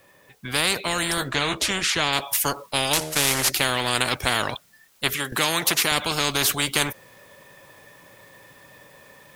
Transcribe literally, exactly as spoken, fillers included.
They are your go-to shop for all things Carolina apparel. If you're going to Chapel Hill this weekend